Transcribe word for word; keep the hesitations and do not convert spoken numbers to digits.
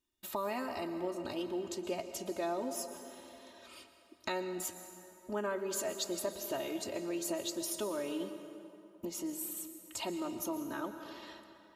fire and wasn't able to get to the girls. And when I researched this episode and researched the story, this is ten months on now,